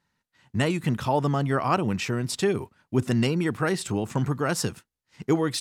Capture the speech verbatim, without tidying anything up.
Now you can call them on your auto insurance too with the Name Your Price tool from Progressive. It works